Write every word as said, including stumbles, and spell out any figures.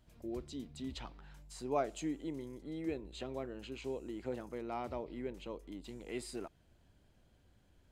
国际机场。此外，据一名医院相关人士说，李克强被拉到医院的时候已经 S 了。